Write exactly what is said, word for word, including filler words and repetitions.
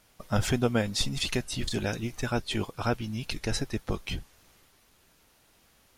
Un phénomène significatif de la littérature rabbinique qu'à cette époque.